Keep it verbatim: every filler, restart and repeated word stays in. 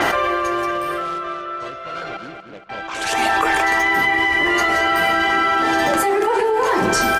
Is everybody all right?